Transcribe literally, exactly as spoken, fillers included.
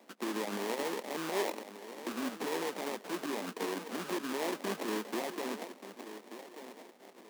Food on the Way, and more. If you join us on our Patreon page, you get more features like on